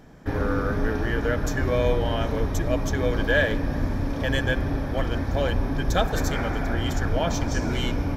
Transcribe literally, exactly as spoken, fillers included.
We're, we're, they're up two oh on, well, up two oh today. And then the, one of the, probably the toughest team of the three, Eastern Washington, we